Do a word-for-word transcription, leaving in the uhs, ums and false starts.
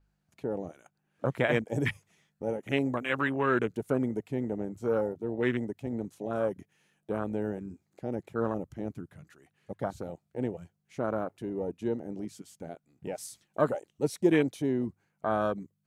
Carolina. Okay. And, and they like hang on every word of defending the kingdom, and uh, they're waving the kingdom flag down there in kind of Carolina Panther country. Okay. So anyway, shout out to uh, Jim and Lisa Staton. Yes. Okay, let's get into um,